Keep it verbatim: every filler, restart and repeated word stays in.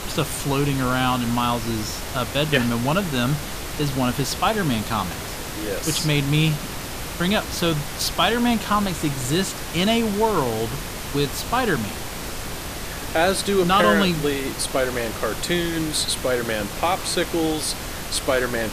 stuff floating around in Miles's uh, bedroom, yeah. and one of them is one of his Spider-Man comics. Yes. Which made me bring up. So Spider-Man comics exist in a world with Spider-Man. As do apparently Not only Spider-Man cartoons, Spider-Man popsicles, Spider-Man